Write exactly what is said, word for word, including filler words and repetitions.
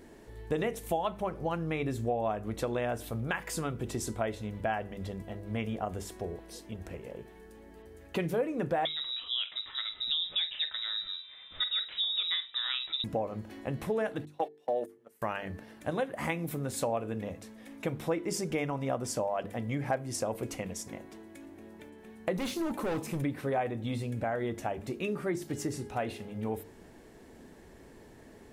The net's five point one metres wide, which allows for maximum participation in badminton and many other sports in P E. Converting the bad bottom and pull out the top pole from the frame and let it hang from the side of the net. Complete this again on the other side and you have yourself a tennis net. Additional courts can be created using barrier tape to increase participation in your